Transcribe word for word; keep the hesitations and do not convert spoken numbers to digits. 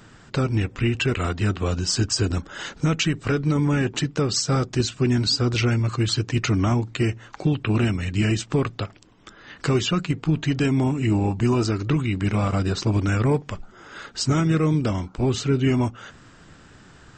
Jutarnje priče Radija dvadeset sedam. Znači, pred nama je čitav sat ispunjen sadržajima koji se tiču nauke, kulture, medija i sporta. Kao i svaki put idemo i u obilazak drugih biroa Radija Slobodna Evropa s namjerom da vam posredujemo